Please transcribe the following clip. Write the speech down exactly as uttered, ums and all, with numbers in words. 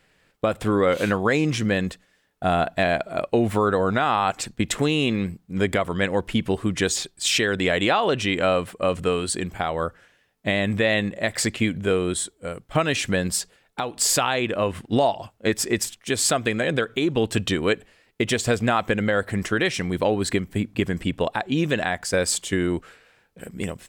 but through a, an arrangement, uh, uh, overt or not, between the government or people who just share the ideology of of those in power, and then execute those uh, punishments outside of law. It's it's just something that they're able to do it. It just has not been American tradition. We've always given given people even access to, you know,